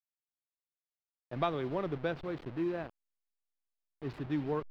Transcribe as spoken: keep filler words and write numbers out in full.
And by the way, one of the best ways to do that is to do work